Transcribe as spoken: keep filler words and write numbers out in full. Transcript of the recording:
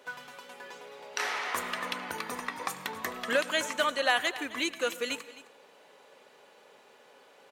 Le président de la République, Félix